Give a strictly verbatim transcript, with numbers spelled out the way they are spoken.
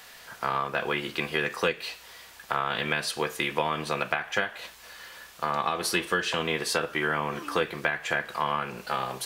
Uh, that way he can hear the click uh, and mess with the volumes on the backtrack. Uh, obviously, first you'll need to set up your own click and backtrack on um,